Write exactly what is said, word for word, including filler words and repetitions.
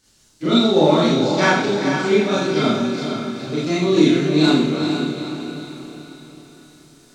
During the war, he was captured and freed by the Germans and became a leader in the underground.